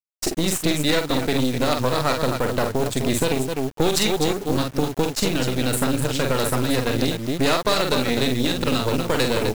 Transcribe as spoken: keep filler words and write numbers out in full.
East India ಕಂಪನಿಯಿಂದ ಹೊರಹಾಕಲ್ಪಟ್ಟ ಪೋರ್ಚುಗೀಸರು ಕೋಜಿಕೋಡ್ ಮತ್ತು ಕೊಚ್ಚಿ ನಡುವಿನ ಸಂಘರ್ಷಗಳ ಸಮಯದಲ್ಲಿ ವ್ಯಾಪಾರದ ಮೇಲೆ ನಿಯಂತ್ರಣವನ್ನು ಪಡೆದರು.